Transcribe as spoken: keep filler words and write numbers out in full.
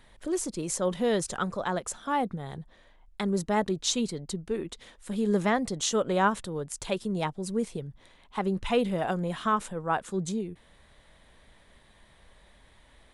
Felicity sold hers to Uncle Alec's hired man, and was badly cheated to boot, for he levanted shortly afterwards, taking the apples with him, having paid her only half her rightful due.